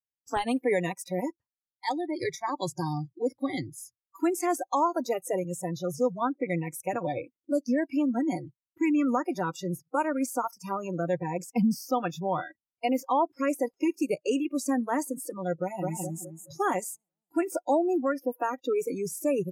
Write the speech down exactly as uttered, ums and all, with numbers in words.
Planning for your next trip? Elevate your travel style with Quince. Quince has all the jet-setting essentials you'll want for your next getaway, like European linen, premium luggage options, buttery soft Italian leather bags, and so much more. And it's all priced at fifty to eighty percent less than similar brands. brands. Plus, Quince only works with factories that use safe,